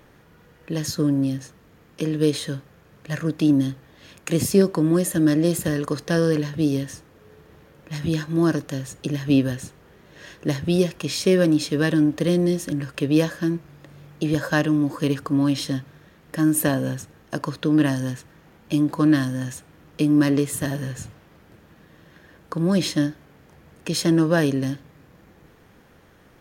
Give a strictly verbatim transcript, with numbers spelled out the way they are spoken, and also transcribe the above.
Las uñas, el vello, la rutina, creció como esa maleza al costado de las vías, las vías muertas y las vivas, las vías que llevan y llevaron trenes en los que viajan y viajaron mujeres como ella, cansadas, acostumbradas, enconadas, enmalezadas. Como ella, que ya no baila,